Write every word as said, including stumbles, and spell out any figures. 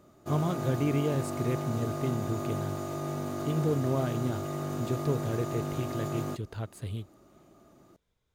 ᱟᱢᱟᱜ ᱜᱟᱹᱰᱤ ᱨᱮᱭᱟᱜ ᱥᱠᱨᱮᱯ ᱧᱮᱞᱛᱮᱧ ᱫᱩᱠ ᱮᱱᱟ ᱾ ᱤᱧ ᱫᱚ ᱱᱚᱶᱟ ᱤᱧᱟᱹᱜ ᱡᱚᱛᱚ ᱫᱟᱲᱮᱛᱮ ᱴᱷᱤᱠ ᱞᱟᱹᱜᱤᱫ ᱡᱚᱛᱷᱟᱛ ᱥᱟᱹᱦᱤᱡ